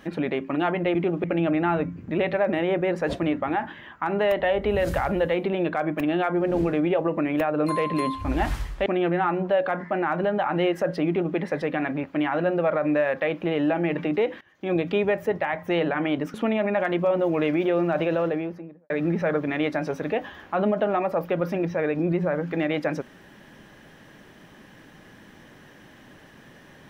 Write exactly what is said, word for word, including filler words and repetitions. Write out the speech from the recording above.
சொல்லி டைப் பண்ணுங்கள். அப்படின்னு டைட்டில் டைப் பண்ணிங்க அப்படின்னா அது ரிலேட்டடாக நிறைய பேர் சர்ச் பண்ணியிருப்பாங்க. அந்த டைட்டில் இருக்க அந்த டைட்டில் நீங்கள் காப்பி பண்ணிங்க. காப்பி பண்ணி உங்களுடைய வீடியோ அப்லோட் பண்ணுவீங்களா, அதில் வந்து டைட்டில் யூஸ் பண்ணுங்கள். டைப் பண்ணிங்க அப்படின்னா அந்த காப்பி பண்ண அதுலேருந்து அதே சர்ச் யூடியூப் போய்ட்டு சர்ச் ஐக்கான கிளிக் பண்ணி அதுலேருந்து வர அந்த டைட்டில் எல்லாமே எடுத்துக்கிட்டு நீங்கள் உங்கள் கீவேர்ட்ஸு டேக்ஸு எல்லாமே டிஸ்கஸ் பண்ணிங்க அப்படின்னா கண்டிப்பாக வந்து உங்களுடைய வீடியோ வந்து அதிக லெவலில் வியூஸ் இன்க்ரீஸ் ஆகிறதுக்கு நிறைய சான்சஸ் இருக்குது. அது மட்டும் இல்லாமல் சப்ஸ்கிரைபர்ஸ் இன்க்ரீஸ் ஆகிறது இன்க்ரீஸ் ஆகிறதுக்கு நிறைய சான்சஸ்